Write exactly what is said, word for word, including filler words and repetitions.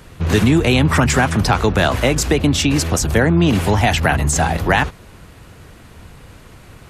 The new A M Crunch Wrap from Taco Bell. Eggs, bacon, cheese, plus a very meaningful hash brown inside. Wrap